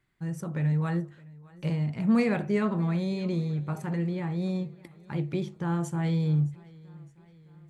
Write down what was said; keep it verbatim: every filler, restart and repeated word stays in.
de eso, pero igual eh, es muy divertido como ir y pasar el día ahí. Hay pistas, hay